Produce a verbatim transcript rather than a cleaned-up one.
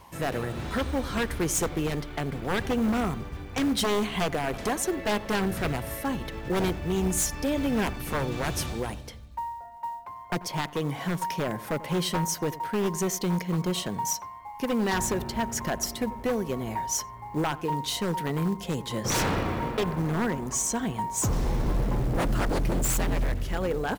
Veteran, Purple Heart recipient, and working mom, M J Hagar doesn't back down from a fight when it means standing up for what's right. Attacking healthcare for patients with pre-existing conditions, giving massive tax cuts to billionaires, locking children in cages, ignoring science. Republican Senator Kelly Loeffler